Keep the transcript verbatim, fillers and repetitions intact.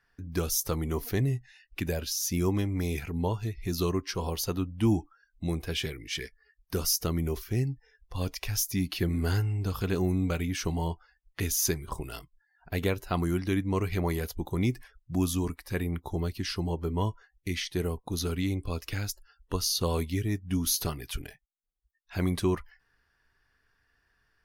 داستامینوفنه که در سیوم مهر ماه هزار و چهارصد و دو منتشر میشه. داستامینوفن پادکستی که من داخل اون برای شما قصه میخونم. اگر تمایل دارید ما رو حمایت بکنید، بزرگترین کمک شما به ما اشتراک گذاری این پادکست با سایر دوستانتونه. همینطور